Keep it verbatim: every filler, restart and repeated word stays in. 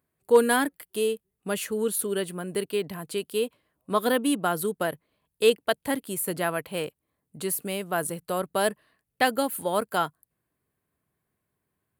کونارک کے مشہور سورج مندر کے ڈھانچے کے مغربی بازو پر ایک پتھر کی سجاوٹ ہے جس میں واضح طور پر ٹگ آف وار کا